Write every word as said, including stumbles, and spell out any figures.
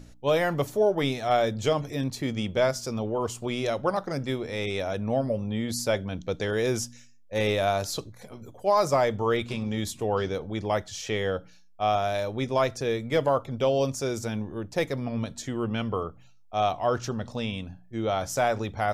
Well, Aaron, before we uh, jump into the best and the worst, we, uh, we're not going to do a, a normal news segment, but there is a uh, quasi-breaking news story that we'd like to share. Uh, we'd like to give our condolences and take a moment to remember uh, Archer McLean, who uh, sadly passed